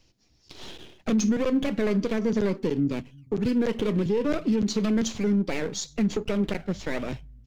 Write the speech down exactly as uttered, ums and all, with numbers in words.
Ens movem cap a l'entrada de la tenda, obrim la cremallera i encenem els frontals, enfocant cap a fora.